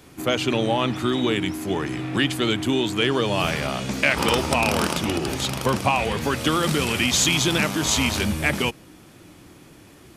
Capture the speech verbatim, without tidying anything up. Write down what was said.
Professional lawn crew waiting for you. Reach for the tools they rely on. Echo Power Tools. For power, for durability, season after season, Echo.